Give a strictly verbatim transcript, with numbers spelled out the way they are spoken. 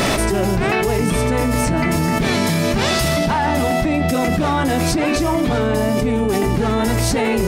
Wasting time. I don't think I'm gonna change your mind. You ain't gonna change